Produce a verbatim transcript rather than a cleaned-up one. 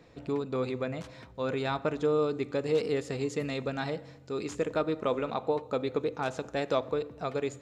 क्यों दो ही बने, और यहाँ पर जो दिक्कत है ये सही से नहीं बना है। तो इस तरह का भी प्रॉब्लम आपको कभी कभी आ सकता है। तो आपको अगर इस